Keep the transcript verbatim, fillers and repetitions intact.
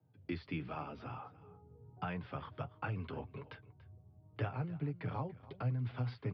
ist die Vasa einfach beeindruckend. Der Anblick raubt einem fast den